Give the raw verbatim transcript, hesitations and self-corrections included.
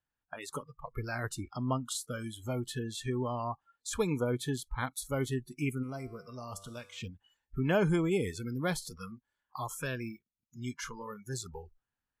and it's got the popularity amongst those voters who are swing voters, perhaps voted even Labour at the last election, who know who he is. I mean, the rest of them are fairly neutral or invisible.